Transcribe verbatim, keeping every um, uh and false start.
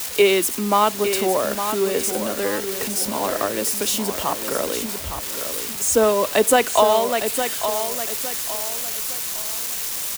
is Maud Latour, who is another kind of smaller artist, but she's a pop girly. So it's like all like it's like all like it's like all like